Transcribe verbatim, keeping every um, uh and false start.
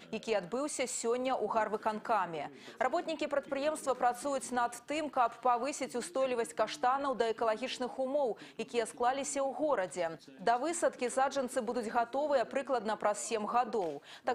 які адбыўся сёння ў гарвыканкаме. Работнікі прадпрыемства працуюць над тым, каб павысіць устойлівасць каштанаў да экалагічных умоў, якія склаліся ў горадзе. Да высадкі саджанцы будуць гатовыя прыкладна праз сем гадоў.